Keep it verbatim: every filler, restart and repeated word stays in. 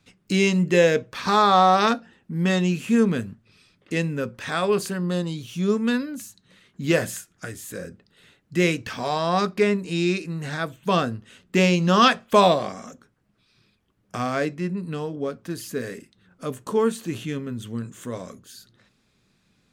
In the pa, many human. In the palace are many humans? Yes, I said. They talk and eat and have fun. They not fog. I didn't know what to say. Of course the humans weren't frogs.